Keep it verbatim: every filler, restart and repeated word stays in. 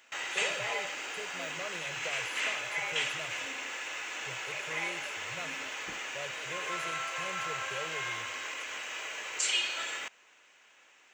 So if I take my money and buy stocks, it creates nothing. It creates nothing. Like, there is a tangibility